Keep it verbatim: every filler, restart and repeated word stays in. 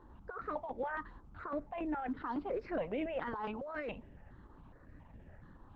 ก็เขาบอกว่าเขาไปนอนพักเฉยๆไม่มีอะไรเว้ย